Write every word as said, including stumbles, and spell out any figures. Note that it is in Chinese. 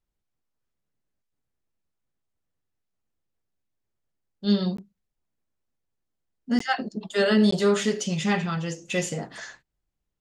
嗯，那像你觉得你就是挺擅长这这些。